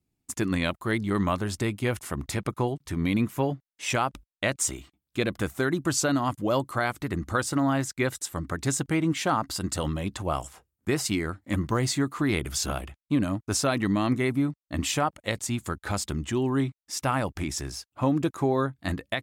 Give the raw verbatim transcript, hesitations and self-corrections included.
Instantly upgrade your Mother's Day gift from typical to meaningful? Shop Etsy. Get up to thirty percent off well-crafted and personalized gifts from participating shops until May twelfth. This year, embrace your creative side. You know, the side your mom gave you. And shop Etsy for custom jewelry, style pieces, home decor, and